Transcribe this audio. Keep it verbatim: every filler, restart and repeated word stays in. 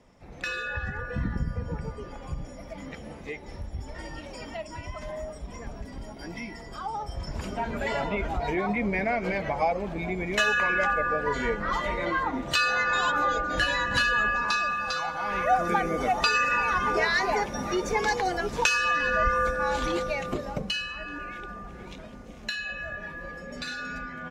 हरिओम जी, मैं ना मैं बाहर हूँ, दिल्ली में नहीं हूँ, वो कॉल बैक करता हूँ थोड़ी देर में। हाँ हाँ थोड़ी देर में करता हूँ। पीछे मत होना। हाँ, बी केयरफुल।